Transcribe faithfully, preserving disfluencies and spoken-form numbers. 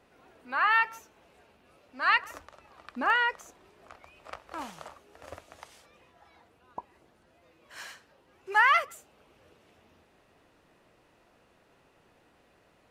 Max? Max? Max? Oh. Max?